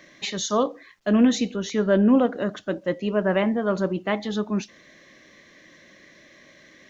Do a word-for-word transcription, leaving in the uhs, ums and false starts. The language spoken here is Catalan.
sol en una situació de nul·la expectativa de venda dels habitatges a construir.